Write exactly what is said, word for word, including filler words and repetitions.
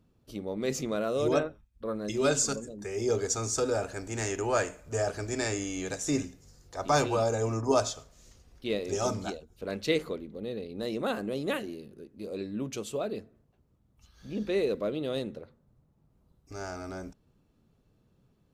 Dijimos Messi, Maradona, Igual, igual Ronaldinho, so- Ronaldo. te digo que son solo de Argentina y Uruguay. De Argentina y Brasil. Y Capaz que puede sí, haber algún uruguayo. ¿quién? De ¿Con onda. quién? Francescoli, ponele, y nadie más, no hay nadie. El Lucho Suárez, bien pedo, para mí no entra. No, no, no.